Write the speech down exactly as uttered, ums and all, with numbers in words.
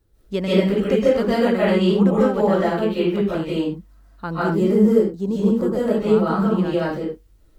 எனக்கு பிடித்த புத்தக கடையை மூடப்போவதாக கேள்விப்பட்டேன். அங்கிருந்து இனி புத்தகத்தை வாங்க முடியாது.